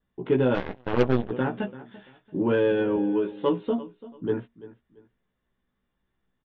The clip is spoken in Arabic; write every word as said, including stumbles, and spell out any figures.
وكده التوابل بتاعتك و- والصلصة من